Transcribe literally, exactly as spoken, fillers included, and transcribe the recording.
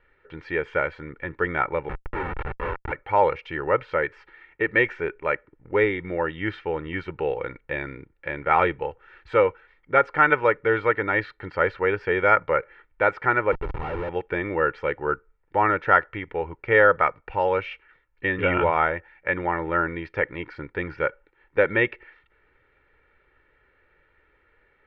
in C S S and, and bring that level of like polish to your websites, it makes it like way more useful and usable and, and, and valuable. So that's kind of like, there's like a nice concise way to say that, but that's kind of like the high level thing where it's like we're want to attract people who care about the polish in yeah. U I and want to learn these techniques and things that, that make